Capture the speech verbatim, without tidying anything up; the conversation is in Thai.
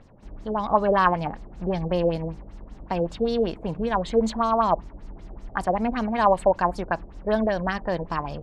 ลองเอาเวลาเนี่ยเบี่ยงเบนไปที่สิ่งที่เราชื่นชอบอาจจะได้ไม่ทำให้เราโฟกัสอยู่กับเรื่องเดิมมากเกินไป